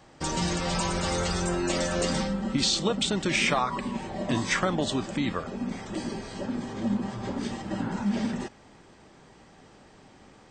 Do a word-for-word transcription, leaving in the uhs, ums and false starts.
He slips into shock and trembles with fever.